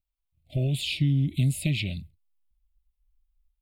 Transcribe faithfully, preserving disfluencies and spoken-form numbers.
horseshoe incision,